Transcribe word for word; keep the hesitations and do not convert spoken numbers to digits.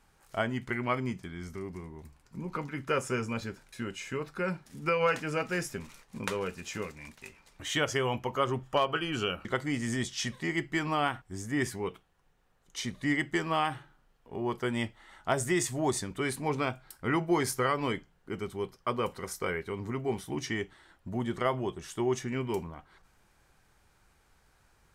они примагнитились друг к другу. Ну, комплектация, значит, все четко. Давайте затестим. Ну, давайте черненький. Сейчас я вам покажу поближе. Как видите, здесь четыре пина. Здесь вот четыре пина. Вот они. А здесь восемь. То есть можно любой стороной этот вот адаптер ставить. Он в любом случае будет работать, что очень удобно.